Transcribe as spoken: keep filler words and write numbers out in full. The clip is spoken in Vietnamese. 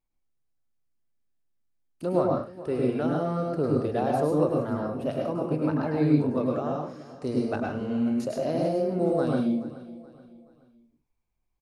Đúng rồi, thì nó thường thì đa số vật nào cũng sẽ có một cái mã riêng của vật đó, thì bạn sẽ mua ngoài